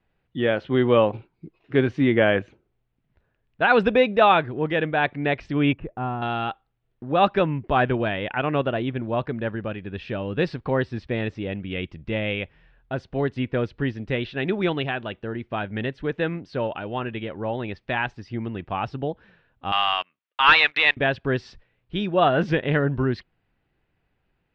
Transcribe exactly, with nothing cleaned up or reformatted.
Yes, we will. Good to see you guys. That was the big dog. We'll get him back next week. Uh, welcome, by the way. I don't know that I even welcomed everybody to the show. This, of course, is Fantasy N B A Today, a Sports Ethos presentation. I knew we only had like thirty-five minutes with him, so I wanted to get rolling as fast as humanly possible. Um, I am Dan Besbris. He was Aaron Bruce.